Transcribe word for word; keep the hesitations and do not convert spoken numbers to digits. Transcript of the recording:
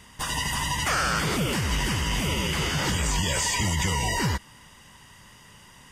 Yes, yes, here we go.